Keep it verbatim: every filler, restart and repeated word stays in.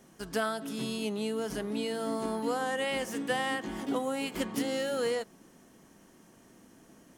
A donkey and you was a mule. What is it that we could do if